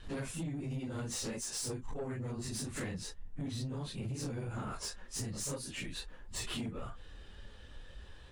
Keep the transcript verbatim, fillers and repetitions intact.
There are few in the United States so poor in relatives and friends who does not in his or her heart send a substitute to Cuba.